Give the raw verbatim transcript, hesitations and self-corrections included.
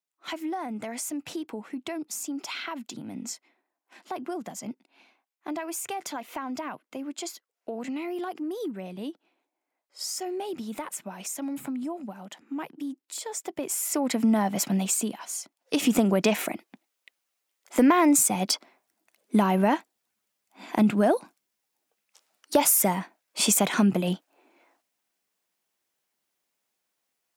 I've learned there are some people who don't seem to have demons. Like Will doesn't. And I was scared till I found out they were just ordinary like me, really. So maybe that's why someone from your world might be just a bit sort of nervous when they see us, if you think we're different. The man said, Lyra? And Will? Yes, sir, she said humbly.